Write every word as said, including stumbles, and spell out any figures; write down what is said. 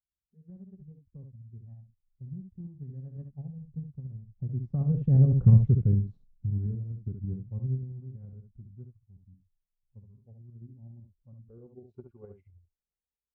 As he saw the shadow across her face and realized that he had unwittingly added to the difficulties of her already almost unbearable situation,